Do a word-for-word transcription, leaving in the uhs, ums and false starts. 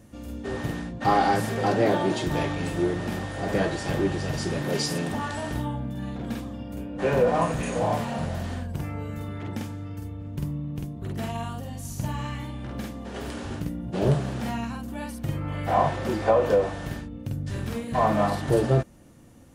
I, I, I think I beat you back in here. I think I just had, we just had to see that cutscene. Yeah, I don't need a walk. No? No, he's Kojo. Oh no. Well,